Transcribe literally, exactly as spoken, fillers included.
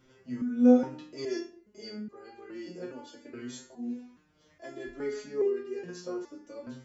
you learned it in primary and or secondary school, and they brief you already at the start of the term